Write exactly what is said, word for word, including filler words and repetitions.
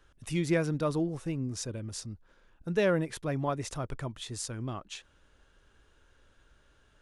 Enthusiasm does all things, said Emerson, and therein explain why this type accomplishes so much.